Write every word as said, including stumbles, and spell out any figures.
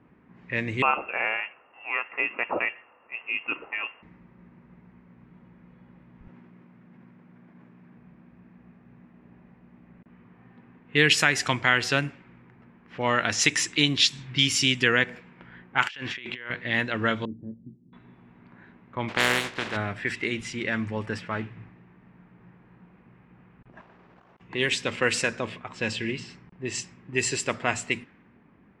And here, and here is the place we need to build. Here's size comparison for a six inch D C direct action figure and a Revoltech, comparing to the fifty-eight centimeter Voltes five. Here's the first set of accessories. This this is the plastic